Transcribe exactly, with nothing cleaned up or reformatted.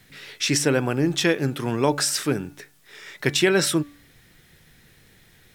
și să le mănânce într-un loc sfânt, căci ele sunt